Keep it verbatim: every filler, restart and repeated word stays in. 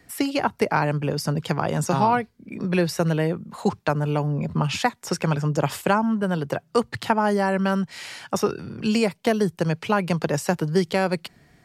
se att det är en blus under kavajen. Så ja. har blusen eller skjortan en lång manschett så ska man liksom dra fram den eller dra upp kavajärmen. Alltså leka lite med plaggen på det sättet. Vika över